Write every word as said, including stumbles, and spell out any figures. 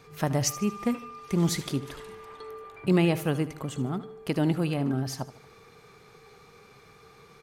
Φανταστείτε τη μουσική του. Είμαι η Αφροδίτη Κοσμά και τον ήχο για εμάς